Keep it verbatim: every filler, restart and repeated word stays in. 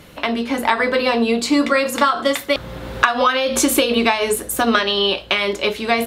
And because everybody on YouTube raves about this thing, I wanted to save you guys some money, and if you guys